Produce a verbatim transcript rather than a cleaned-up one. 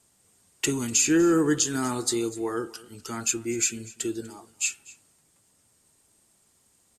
To ensure originality of work and contribution to the knowledge.